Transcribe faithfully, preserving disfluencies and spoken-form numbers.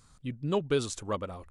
You'd no business to rub it out.